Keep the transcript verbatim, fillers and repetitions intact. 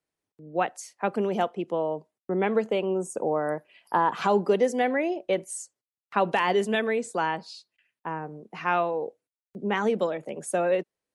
what, how can we help people remember things, or uh, how good is memory? It's how bad is memory slash um, how malleable are things. So it,